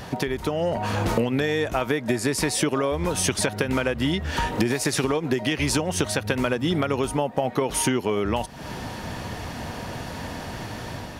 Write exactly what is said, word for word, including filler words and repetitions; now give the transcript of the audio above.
Téléthon, on est avec des essais sur l'homme sur certaines maladies, des essais sur l'homme, des guérisons sur certaines maladies, malheureusement pas encore sur euh, l'ensemble.